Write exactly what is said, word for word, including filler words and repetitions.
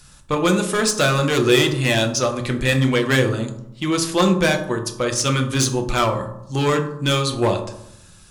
But when the first islander laid hands on the companionway railing, he was flung backwards by some invisible power, Lord knows what.